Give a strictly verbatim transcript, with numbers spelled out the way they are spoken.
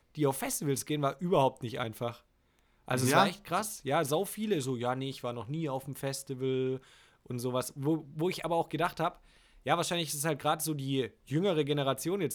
die auf Festivals gehen, war überhaupt nicht einfach. Also ja. Es war echt krass. Ja, sau viele so, ja, nee, ich war noch nie auf dem Festival und sowas. Wo, wo ich aber auch gedacht habe, ja, wahrscheinlich ist es halt gerade so die jüngere Generation jetzt,